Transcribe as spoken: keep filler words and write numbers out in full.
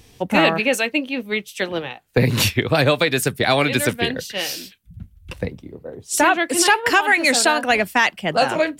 Good, because I think you've reached your limit. Thank you. I hope I disappear. I want to disappear. Thank you. Very Stop, stop covering your stomach like a fat kid, though. That's what I'm